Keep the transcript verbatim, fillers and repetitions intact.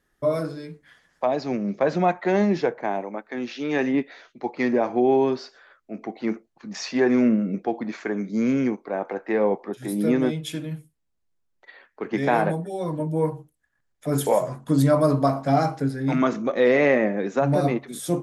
Pode. Faz um, faz uma canja, cara, uma canjinha ali, um pouquinho de arroz, um pouquinho, desfia ali um, um pouco de franguinho para ter a proteína, Justamente, né? porque, É uma cara, boa, uma boa. Faz, ó, cozinhar umas batatas aí. umas, é, uma exatamente,